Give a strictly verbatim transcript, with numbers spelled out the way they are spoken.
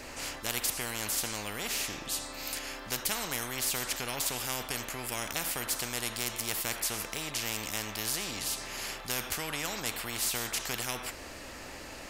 that experience similar issues. The telomere research could also help improve our efforts to mitigate the effects of aging and disease. The proteomic research could help